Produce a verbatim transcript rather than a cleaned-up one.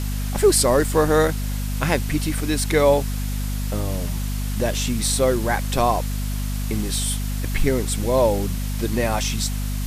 I feel sorry for her. I have pity for this girl, um, that she's so wrapped up in this appearance world that now she's